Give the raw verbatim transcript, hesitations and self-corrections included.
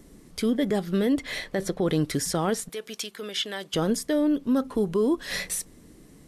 to the government. That's according to SARS Deputy Commissioner Johnstone Makubu.